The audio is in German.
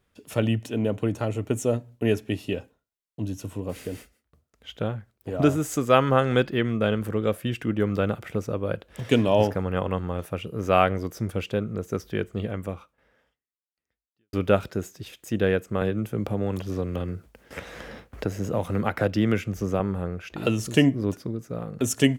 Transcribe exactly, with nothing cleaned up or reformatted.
verliebt in neapolitanische Pizza und jetzt bin ich hier, um sie zu fotografieren. Stark. Ja. Und das ist Zusammenhang mit eben deinem Fotografiestudium, deiner Abschlussarbeit. Genau. Das kann man ja auch nochmal sagen, so zum Verständnis, dass du jetzt nicht einfach so dachtest, ich ziehe da jetzt mal hin für ein paar Monate, sondern dass es auch in einem akademischen Zusammenhang steht. Also es klingt, so zu sagen. Es klingt